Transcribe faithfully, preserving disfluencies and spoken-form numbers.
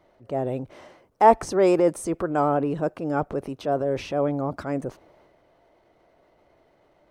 getting X-rated, super naughty, hooking up with each other, showing all kinds of